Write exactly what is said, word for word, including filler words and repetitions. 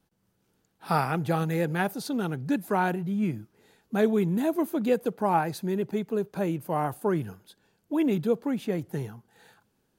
Hi, I'm John Ed Matheson, and a good Friday to you. May we never forget the price many people have paid for our freedoms. We need to appreciate them.